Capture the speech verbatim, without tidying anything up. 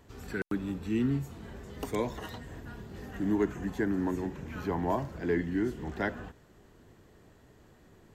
Cérémonie digne, forte, que nous, républicains, nous demandons depuis plusieurs mois. Elle a eu lieu, donc acte.